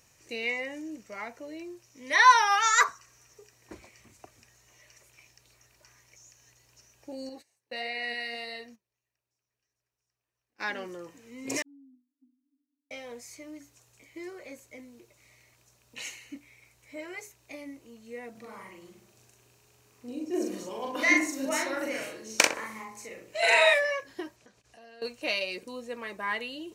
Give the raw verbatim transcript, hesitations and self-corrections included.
Canned broccoli? No! Who said? I don't know. No. Who's who is in who is in your body? You just wrong. That's one thing I had to. Okay, who's in my body?